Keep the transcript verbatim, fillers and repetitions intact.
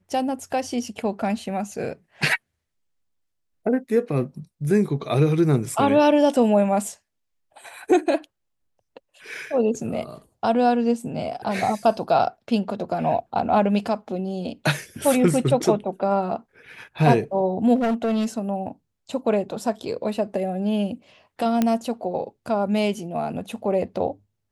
ちゃ懐かしいし共感します。あれってやっぱ全国あるあるなんですかあるね。あるだと思います。そうですね。ああるあるですね。あの赤とかピンクとかの、あのアルミカップにー トリュそうそう、ちょっと、フチョコとか、あはい。ともう本当にそのチョコレート、さっきおっしゃったように、ガーナチョコか明治のあのチョコレート。